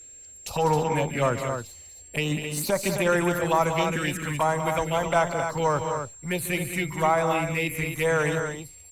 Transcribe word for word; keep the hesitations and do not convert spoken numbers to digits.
total net yards. A secondary with a lot of injuries combined with a linebacker core missing Duke Riley, Nathan Gary,